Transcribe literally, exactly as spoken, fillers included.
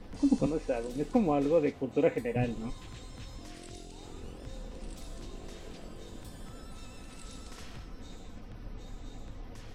¿Cómo conoces a Gon? Es como algo de cultura general, ¿no?